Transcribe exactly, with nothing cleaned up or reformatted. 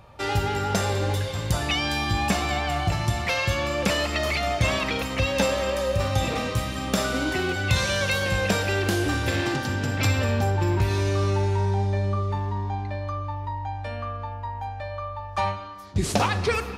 If I could